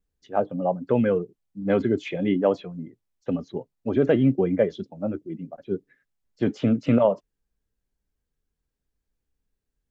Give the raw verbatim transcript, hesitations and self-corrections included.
其他什么老板都没有没有这个权利要求你这么做。我觉得在英国应该也是同样的规定吧，就就听听到。